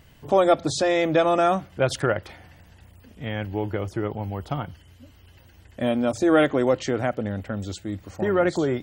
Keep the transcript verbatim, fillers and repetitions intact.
Pulling up the same demo now? That's correct. And we'll go through it one more time. And uh, theoretically, what should happen here in terms of speed performance? Theoretically,